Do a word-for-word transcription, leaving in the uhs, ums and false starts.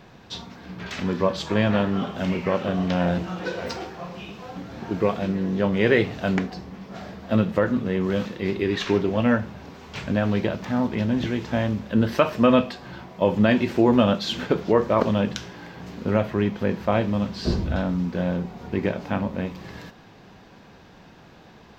And we brought Spillane in, and we brought in uh, we brought in young Eddie, and inadvertently Eddie scored the winner, and then we got a penalty in injury time in the fifth minute of ninety-four minutes. Worked that one out. The referee played five minutes, and uh, they get a penalty.